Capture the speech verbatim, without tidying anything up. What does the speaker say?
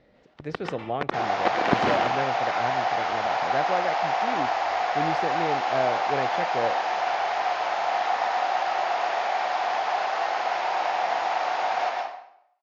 This was a long time ago, and so I've never forgot I haven't forgotten about that. That's why I got confused when you sent me an, uh, when I checked it.